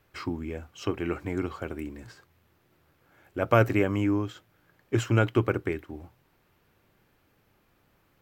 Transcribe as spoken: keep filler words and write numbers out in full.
Lluvia sobre los negros jardines. La patria, amigos, es un acto perpetuo.